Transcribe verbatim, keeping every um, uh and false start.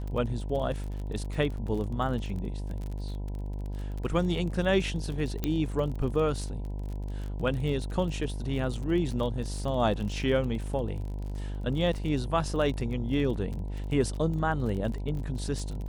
when his wife is capable of managing these things. But when the inclinations of his Eve run perversely, when he is conscious that he has reason on his side and she only folly, and yet he is vacillating and yielding, he is unmanly and inconsistent,